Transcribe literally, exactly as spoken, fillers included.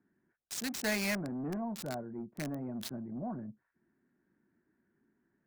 six a.m. and noon on Saturday, ten a.m. Sunday morning.